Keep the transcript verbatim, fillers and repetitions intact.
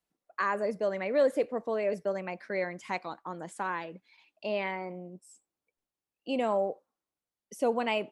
as I was building my real estate portfolio, I was building my career in tech on, on the side. And, you know, so when I